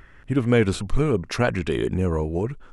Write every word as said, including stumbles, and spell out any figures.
He'd have made a superb tragedy, Nero would.